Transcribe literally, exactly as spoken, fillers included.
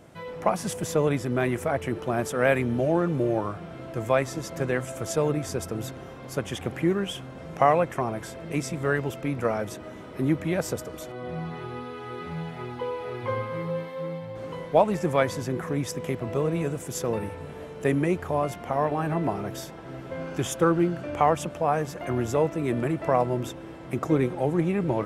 Process facilities and manufacturing plants are adding more and more devices to their facility systems, such as computers, power electronics, A C variable speed drives, and U P S systems. While these devices increase the capability of the facility, they may cause power line harmonics, disturbing power supplies and resulting in many problems, including overheated motors,